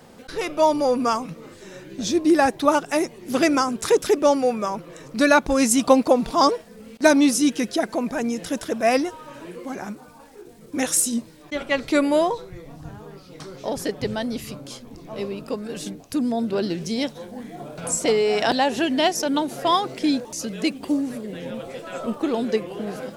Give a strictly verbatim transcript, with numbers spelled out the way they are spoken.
Très bon moment, jubilatoire, vraiment très très bon moment. De la poésie qu'on comprend, la musique qui accompagne très très belle. Voilà, merci. Dire quelques mots ? Oh, c'était magnifique. Et oui, comme je, tout le monde doit le dire, c'est la jeunesse, un enfant qui se découvre ou que l'on découvre.